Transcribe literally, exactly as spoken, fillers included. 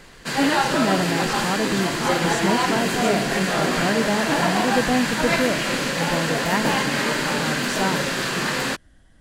I must have met a nice pot of beans with a snake-like hair, and darted out under the bank of the brook, and darted back again on the other side.